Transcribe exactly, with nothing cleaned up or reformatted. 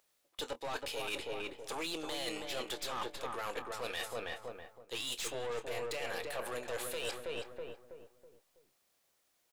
To the blockade, three men jumped atop the grounded Plymouth. They each wore a bandana covering their face.